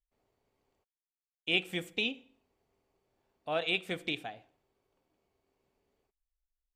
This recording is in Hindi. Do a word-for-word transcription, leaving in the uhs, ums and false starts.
एक फिफ्टी और एक फिफ्टी फाइव।